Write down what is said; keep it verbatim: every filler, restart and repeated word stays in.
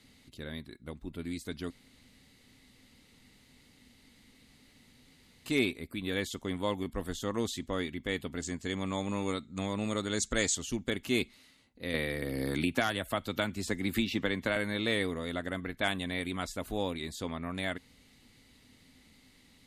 chiaramente da un punto di vista geografico, che, e quindi adesso coinvolgo il professor Rossi, poi ripeto presenteremo un nuovo numero, nuovo numero dell'Espresso sul perché eh, l'Italia ha fatto tanti sacrifici per entrare nell'euro e la Gran Bretagna ne è rimasta fuori, insomma non è arrivata